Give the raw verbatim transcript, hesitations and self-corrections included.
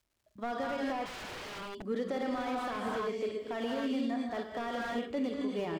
വകവെക്കാതെ ഗുരുതരമായ സാഹചര്യത്തിൽ കളിയിൽ നിന്ന് തൽക്കാലം വിട്ടുനിൽക്കുകയാണ്.